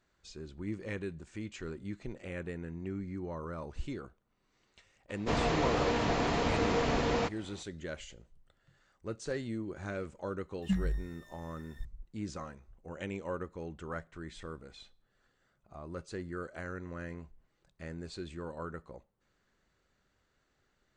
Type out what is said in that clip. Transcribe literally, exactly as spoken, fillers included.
is we've added the feature that you can add in a new U R L here. And this U R L can be, here's a suggestion. Let's say you have articles written on eZine or any article directory service. Uh, let's say you're Aaron Wang and this is your article.